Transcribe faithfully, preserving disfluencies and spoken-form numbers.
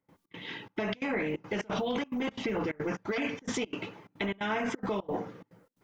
Bagheri is a holding midfielder with great physique and an eye for goal.